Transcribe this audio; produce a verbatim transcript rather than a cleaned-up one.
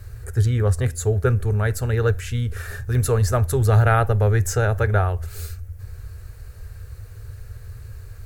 kteří vlastně chcou ten turnaj co nejlepší, zatímco oni se tam chcou zahrát a bavit se a tak dál.